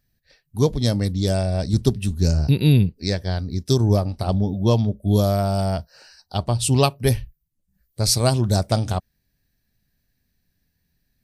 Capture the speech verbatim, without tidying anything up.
gue punya media YouTube juga, mm-mm. ya kan, itu ruang tamu gue mau gue apa sulap deh, terserah lu datang kapan.